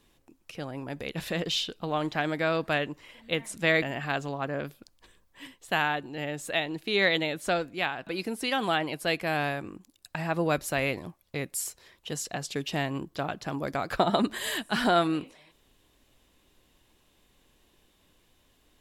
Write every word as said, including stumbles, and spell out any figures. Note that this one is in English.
killing my betta fish a long time ago, but it's very, and it has a lot of sadness and fear in it. So yeah, but you can see it online. It's like, um, I have a website. It's just esther chen dot tumblr dot com. Um,